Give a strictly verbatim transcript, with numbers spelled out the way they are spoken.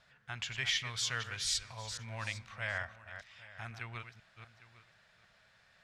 and traditional service of morning prayer. And there will